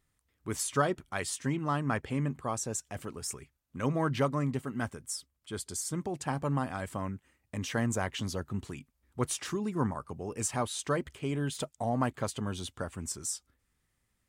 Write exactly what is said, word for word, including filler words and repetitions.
With Stripe, I streamlined my payment process effortlessly. No more juggling different methods. Just a simple tap on my iPhone, and transactions are complete. What's truly remarkable is how Stripe caters to all my customers' preferences.